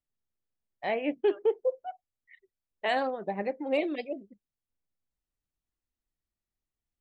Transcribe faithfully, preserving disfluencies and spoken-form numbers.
ايوه. اه، ده حاجات مهمة جدا.